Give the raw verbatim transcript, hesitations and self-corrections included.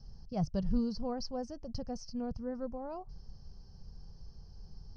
Yes, but whose horse was it that took us to North Riverboro?